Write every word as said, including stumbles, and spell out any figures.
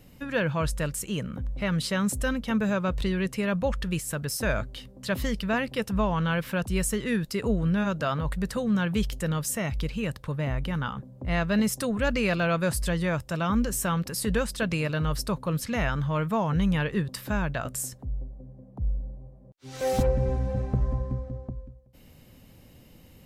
Turer har ställts in. Hemtjänsten kan behöva prioritera bort vissa besök. Trafikverket varnar för att ge sig ut i onödan och betonar vikten av säkerhet på vägarna. Även i stora delar av Östra Götaland samt sydöstra delen av Stockholms län har varningar utfärdats.